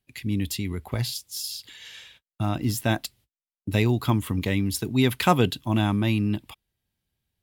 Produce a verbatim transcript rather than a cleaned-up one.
community requests uh, is that they all come from games that we have covered on our main